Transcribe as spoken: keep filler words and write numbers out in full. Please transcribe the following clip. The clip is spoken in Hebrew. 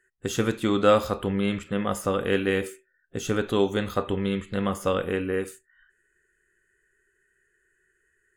לשבט יהודה חתומים שנים עשר אלף, לשבט ראובן חתומים שנים עשר אלף,